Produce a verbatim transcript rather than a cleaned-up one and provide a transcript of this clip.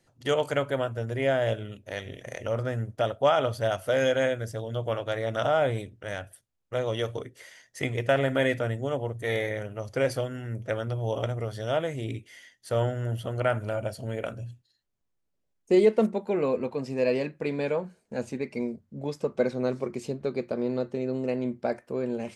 Yo creo que mantendría el, el, el orden tal cual, o sea, Federer, en el segundo colocaría a Nadal y eh, luego Djokovic, sin quitarle mérito a ninguno porque los tres son tremendos jugadores profesionales y son, son grandes, la verdad, son muy grandes. Sí, yo tampoco lo, lo consideraría el primero, así de que en gusto personal, porque siento que también no ha tenido un gran impacto en la